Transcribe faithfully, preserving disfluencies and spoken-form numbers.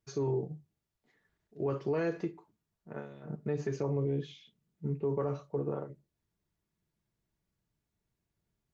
o, o Atlético, uh, nem sei se alguma vez me estou agora a recordar.